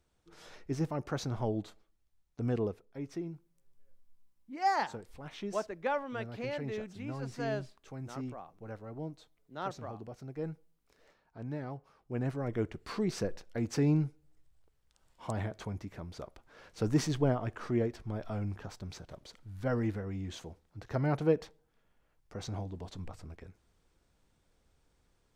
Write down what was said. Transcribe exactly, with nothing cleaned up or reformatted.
is if I press and hold the middle of eighteen. Yeah. So it flashes. What the government can, can do, Jesus nineteen, says, twenty, not a problem. Whatever I want. Not press a problem. And hold the button again. And now, whenever I go to preset eighteen, hi-hat twenty comes up. So this is where I create my own custom setups. Very, very useful. And to come out of it, press and hold the bottom button again.